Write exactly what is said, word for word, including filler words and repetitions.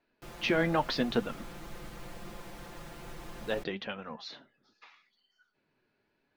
Joe knocks into them. They're D-terminals.